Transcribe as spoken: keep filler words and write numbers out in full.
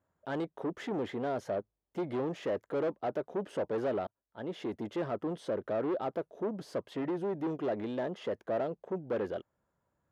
आनी खुबशीं मशिनां आसात ती घेवन शेत करप आतां खूब सोंपें जालां आनी शेतीचे हातूंत सरकारूय आतां खूब सबसिडिजूय दिवंक लागिल्ल्यान शेतकारांक खूब बरें जालां.